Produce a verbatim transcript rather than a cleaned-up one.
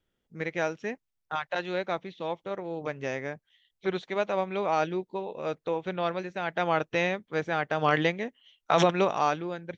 मेरे ख्याल से आटा जो है काफी सॉफ्ट और वो बन जाएगा। फिर उसके बाद अब हम लोग आलू को अ, तो फिर नॉर्मल जैसे आटा मारते हैं वैसे आटा मार लेंगे। अब हम लोग आलू अंदर